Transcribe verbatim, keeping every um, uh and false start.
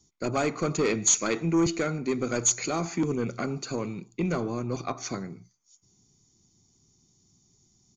Dabei konnte er im zweiten Durchgang den bereits klar führenden Anton Innauer noch abfangen.